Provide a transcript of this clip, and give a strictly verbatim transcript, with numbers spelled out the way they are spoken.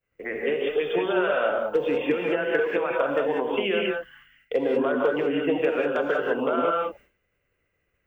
Eh, es, es una posición ya creo que bastante conocida. En el marco ellos dicen que renta personal,